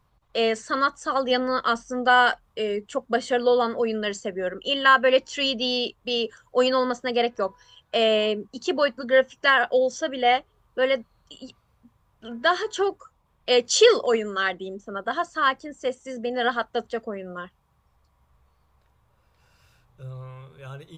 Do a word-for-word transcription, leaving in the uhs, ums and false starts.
e, sanatsal yanı aslında e, çok başarılı olan oyunları seviyorum. İlla böyle üç D bir oyun olmasına gerek yok. E, iki boyutlu grafikler olsa bile böyle daha çok e, chill oyunlar diyeyim sana. Daha sakin, sessiz, beni rahatlatacak oyunlar. Ee, Yani